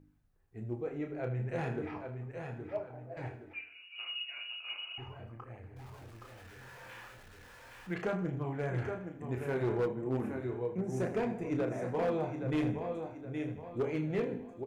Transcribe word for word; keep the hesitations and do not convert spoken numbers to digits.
انه بقى يبقى من اهل الحق من اهل الحق من اهل الحق يبقى من اهل الحق. نكمل مولانا النفاري وهو بيقول ان سكنت الى العباره نمت وان نمت